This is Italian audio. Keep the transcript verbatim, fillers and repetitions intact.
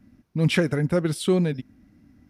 non c'hai trenta persone di